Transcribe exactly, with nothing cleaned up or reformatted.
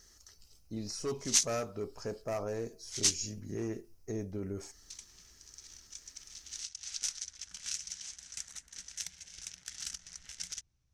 Il s'occupa de préparer ce gibier et de le faire.